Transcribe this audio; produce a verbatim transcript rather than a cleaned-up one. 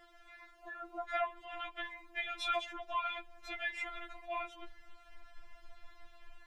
Look out for the ancestral plan to make sure that it complies with